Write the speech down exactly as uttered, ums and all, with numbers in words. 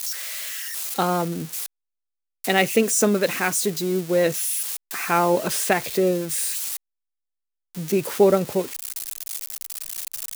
Um, and I think some of it has to do with how effective the quote-unquote